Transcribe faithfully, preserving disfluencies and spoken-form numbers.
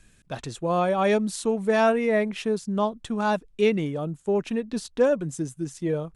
That is why I am so very anxious not to have any unfortunate disturbances this year.